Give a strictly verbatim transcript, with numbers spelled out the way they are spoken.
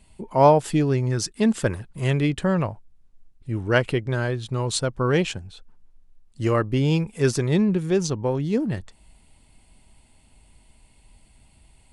All feeling is infinite and eternal. You recognize no separations. Your being is an indivisible unit.